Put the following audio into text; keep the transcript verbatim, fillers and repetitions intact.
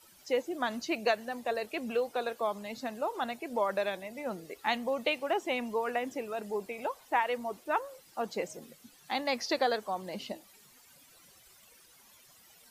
వచ్చేసి మంచి గంధం కలర్ కి బ్లూ కలర్ కాంబినేషన్ లో మనకి బార్డర్ అనేది ఉంది. అండ్ బూటీ కూడా same gold and silver బూటీలో sari మొత్తం వచ్చేసింది. And next colour combination